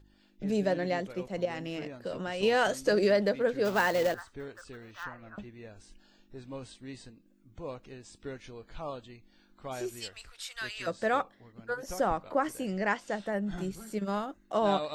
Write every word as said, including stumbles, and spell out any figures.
vivano gli altri italiani, ecco, ma io sto vivendo proprio male dalla Spirit series shown on P B S. His most recent book is Spiritual Ecology, Cry of the Earth. Sì, sì, mi cucino io, però non so, qua si ingrassa tantissimo. Oh,